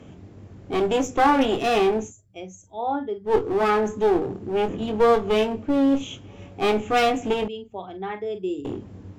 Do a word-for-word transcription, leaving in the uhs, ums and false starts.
And this story ends as all the good ones do, with evil vanquished and friends living for another day.